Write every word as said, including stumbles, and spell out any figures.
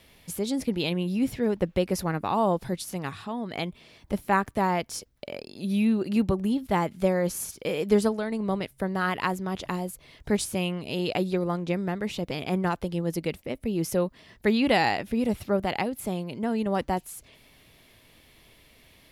decisions can be. I mean, you threw out the biggest one of all, purchasing a home, and the fact that you you believe that there's there's a learning moment from that as much as purchasing a, a year-long gym membership and, and not thinking it was a good fit for you. So for you to for you to throw that out saying, no, you know what, that's